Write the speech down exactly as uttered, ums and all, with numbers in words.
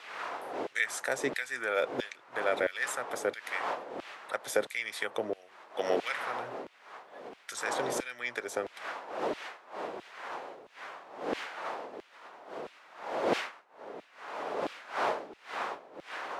pues casi casi de la, de, de la realeza, a pesar de que a pesar que inició como, como huérfana. Entonces es una historia muy interesante.